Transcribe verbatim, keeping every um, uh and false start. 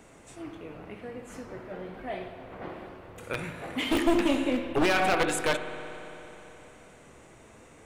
Thank you. I feel like it's super curly and cray. We have to have a discussion.